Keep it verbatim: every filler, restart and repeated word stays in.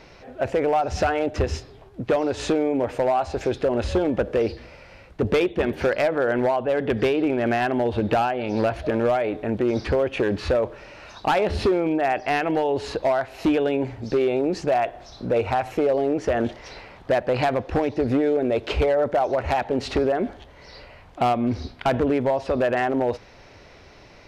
I think a lot of scientists don't assume, or philosophers don't assume, but they debate them forever, and while they're debating them, animals are dying left and right and being tortured. So I assume that animals are feeling beings, that they have feelings, and that they have a point of view and they care about what happens to them. Um, I believe also that animals